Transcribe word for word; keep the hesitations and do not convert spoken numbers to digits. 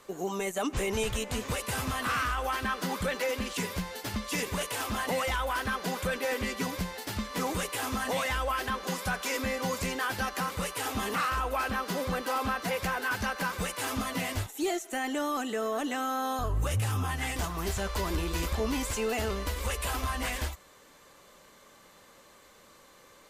Kumeza mpeni kiti. Weka mani. Ah, wanangu twendeni chini. Chini. Weka mani. Oya wanangu twendeni juu. Juu. Weka mani. Oya wanangu staki miruzi nataka. Weka mani. Ah, wanangu mwendo wa mateka nataka. Weka maneno. Fiesta lo lo lo. Weka maneno. Mweza koni likumisi wewe. Weka maneno.